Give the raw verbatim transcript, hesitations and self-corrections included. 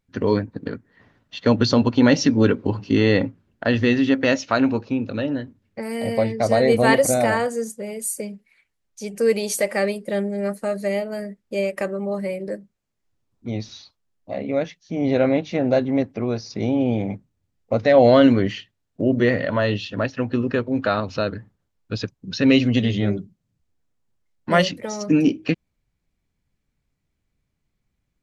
Entrou, entendeu? Acho que é uma opção um pouquinho mais segura, porque às vezes o G P S falha um pouquinho também, né? Aí pode É, acabar já vi levando vários pra. casos desse, de turista acaba entrando numa favela e aí acaba morrendo. Isso. Aí eu acho que geralmente andar de metrô assim, ou até ônibus, Uber é mais, é mais tranquilo que com carro, sabe? Você, você mesmo dirigindo. Uhum. Mas Aí pronto.